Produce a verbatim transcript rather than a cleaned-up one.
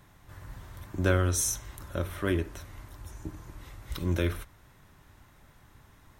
There's a threat in their